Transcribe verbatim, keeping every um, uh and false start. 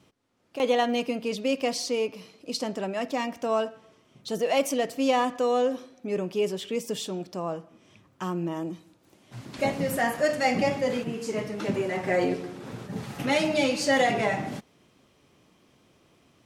Kegyelem nékünk és békesség Istentől, a mi atyánktól, és az ő egyszülött fiától, mi Urunk Jézus Krisztusunktól. Amen. kétszázötvenkettedik dicséretünket énekeljük. Mennyei seregek!